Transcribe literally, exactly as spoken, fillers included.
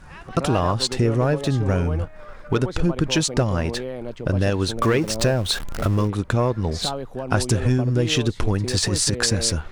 At last he arrived in Rome, where the Pope had just died, and there was great doubt among the cardinals as to whom they should appoint as his successor.